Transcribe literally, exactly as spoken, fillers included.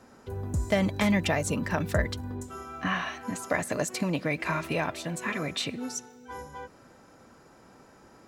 Then energizing comfort. Ah, Nespresso has too many great coffee options. How do I choose?